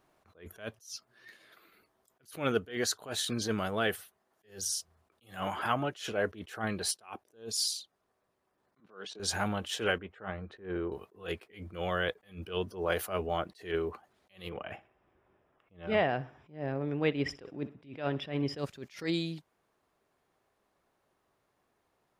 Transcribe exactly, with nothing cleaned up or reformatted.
Like that's that's one of the biggest questions in my life is, you know, how much should I be trying to stop this versus how much should I be trying to like ignore it and build the life I want to anyway, you know? Yeah, yeah. I mean, where do you st- where, do you go and chain yourself to a tree?